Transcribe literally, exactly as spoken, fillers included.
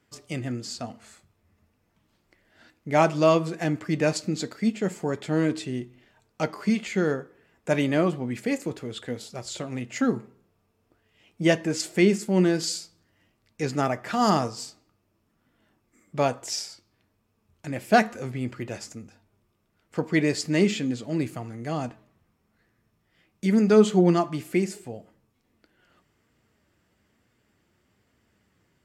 in himself. God loves and predestines a creature for eternity, a creature that he knows will be faithful to his curse. That's certainly true. Yet this faithfulness is not a cause, but an effect of being predestined. For predestination is only found in God. Even those who will not be faithful